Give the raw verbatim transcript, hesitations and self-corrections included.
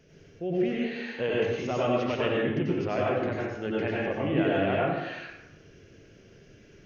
Profi. Äh, das ist aber nicht mal deine Miete bezahlt, du kannst eine kleine Familie ernähren.